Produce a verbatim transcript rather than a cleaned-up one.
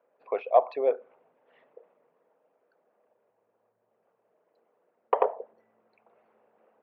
push up to it.